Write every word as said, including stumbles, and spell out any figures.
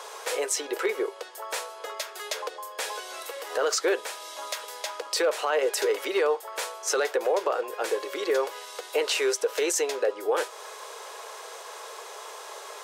and see the preview. That looks good. To apply it to a video, select the More button under the video and choose the facing that you want.